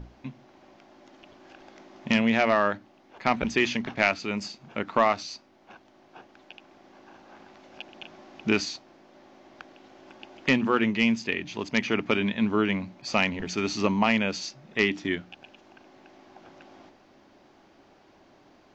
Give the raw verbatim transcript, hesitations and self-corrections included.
And we have our compensation capacitance across this inverting gain stage. Let's make sure to put an inverting sign here. So this is a minus A two.